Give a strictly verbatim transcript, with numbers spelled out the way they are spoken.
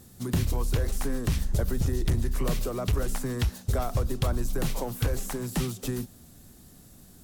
With the boss Xing, every day in the club, dollar pressing. Got all the banners, them confessing. Zeus J